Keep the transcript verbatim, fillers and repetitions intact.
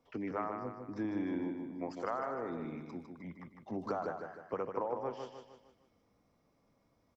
oportunidade de mostrar e, e colocar para provas